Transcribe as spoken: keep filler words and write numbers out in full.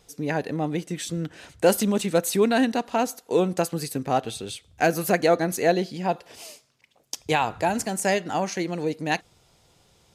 mir halt immer am wichtigsten, dass die Motivation dahinter passt und dass man sich sympathisch ist. Also sag ich auch ganz ehrlich, ich hatte ja ganz, ganz selten auch schon jemanden, wo ich merke,